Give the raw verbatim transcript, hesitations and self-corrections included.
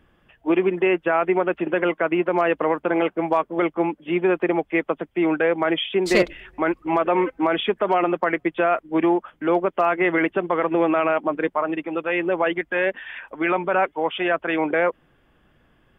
ഗുരുവിന്റെ ജാതിമത ചിന്തകൾക്ക് അതീതമായ പ്രവർത്തനങ്ങൾക്കും വാക്കുകൾക്കും ജീവിതത്തിനുമൊക്കെ പ്രസക്തിയുണ്ട്. മനുഷ്യന്റെ മതം മനുഷ്യത്വമാണെന്ന് പഠിപ്പിച്ച ഗുരു ലോകത്താകെ വെളിച്ചം പകർന്നുവെന്നാണ് മന്ത്രി പറഞ്ഞിരിക്കുന്നത്. ഇന്ന് വൈകിട്ട് വിളംബര ഘോഷയാത്രയുണ്ട്.